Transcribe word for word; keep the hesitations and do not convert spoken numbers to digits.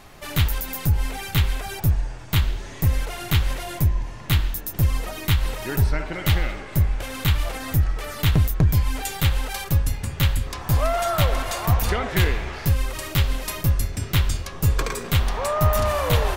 Your second attempt. Gunting.